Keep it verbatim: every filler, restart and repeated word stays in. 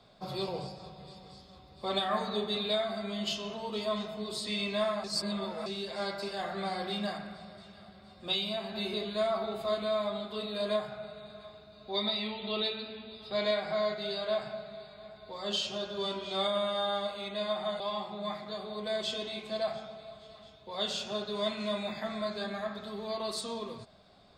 ونعوذ بالله من شرور أنفسنا وسيئات أعمالنا من يهده الله فلا مضل له ومن يضلل فلا هادي له وأشهد أن لا إله إلا الله وحده لا شريك له وأشهد أن محمدًا عبده ورسوله